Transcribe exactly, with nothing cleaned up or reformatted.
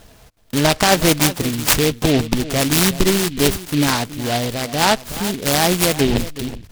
La casa editrice pubblica libri destinati ai ragazzi e agli adulti.